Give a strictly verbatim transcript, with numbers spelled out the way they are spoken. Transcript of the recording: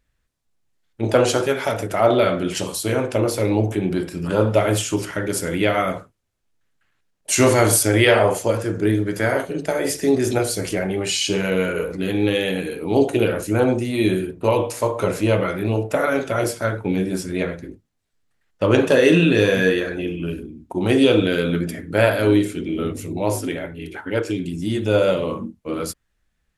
انت مش هتلحق تتعلق بالشخصية. انت مثلا ممكن بتتغدى عايز تشوف حاجة سريعة، تشوفها في السريع او في وقت البريك بتاعك، انت عايز تنجز نفسك يعني. مش لان ممكن الافلام دي تقعد تفكر فيها بعدين وبتاع، انت عايز حاجة كوميديا سريعة كده. طب انت ايه ال- يعني ال- الكوميديا اللي اللي بتحبها قوي في ال- في مصر، يعني الحاجات الجديدة؟